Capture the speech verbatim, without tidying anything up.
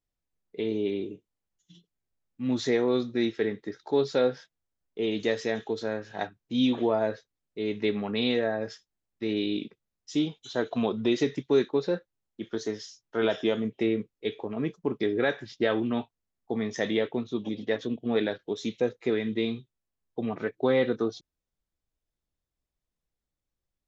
eh, museos de diferentes cosas, eh, ya sean cosas antiguas, eh, de monedas, de, sí, o sea, como de ese tipo de cosas, y pues es relativamente económico porque es gratis, ya uno comenzaría a consumir, ya son como de las cositas que venden como recuerdos.